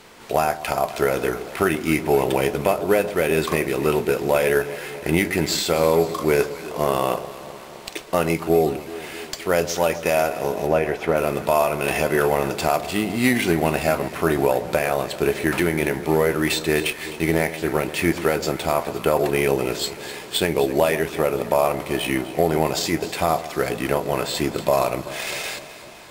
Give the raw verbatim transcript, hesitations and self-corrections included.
black top thread. They're pretty equal in weight. The red thread is maybe a little bit lighter, and you can sew with uh, unequal threads like that, a lighter thread on the bottom and a heavier one on the top. But you usually want to have them pretty well balanced. But if you're doing an embroidery stitch, you can actually run two threads on top of the double needle and a single lighter thread on the bottom, because you only want to see the top thread, you don't want to see the bottom.